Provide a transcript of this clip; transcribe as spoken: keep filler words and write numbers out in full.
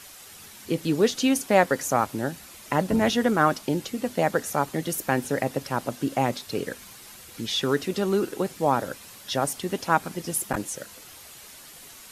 If you wish to use fabric softener, add the measured amount into the fabric softener dispenser at the top of the agitator. Be sure to dilute with water just to the top of the dispenser.